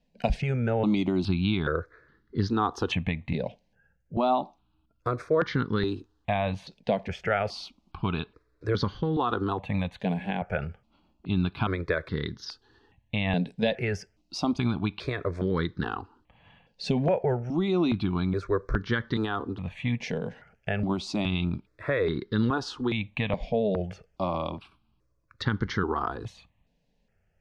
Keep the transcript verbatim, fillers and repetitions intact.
a few millimeters a year is not such a big deal. Well, unfortunately, as Doctor Strauss put it, there's a whole lot of melting that's going to happen in the coming decades, and that is something that we can't avoid now. So what we're really doing is we're projecting out into the future, and we're saying, hey, unless we get a hold of temperature rise,